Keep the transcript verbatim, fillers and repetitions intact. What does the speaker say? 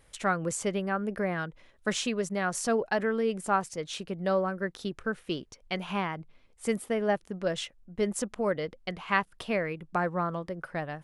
Armstrong was sitting on the ground, for she was now so utterly exhausted she could no longer keep her feet, and had, since they left the bush, been supported and half carried by Ronald and Kreta.